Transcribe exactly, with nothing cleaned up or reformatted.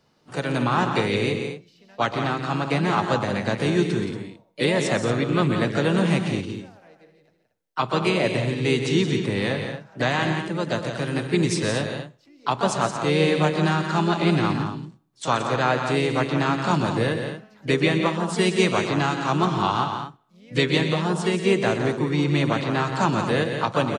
කරන මාර්ගයේ වටිනාකම ගැන අප දැනගත යුතුයි. එය සැබවින්ම මිල කළ නොහැකියි. අපගේ ඇදහිල්ලේ ජීවිතය දයාන්විතව ගත කරන පිණිස අප සත්‍යයේ වටිනාකම එනම් ස්වර්ග රාජ්‍යයේ වටිනාකමද දෙවියන් වහන්සේගේ වටිනාකම හා දෙවියන් වහන්සේගේ දරුවෙකු වීමේ වටිනාකමද අප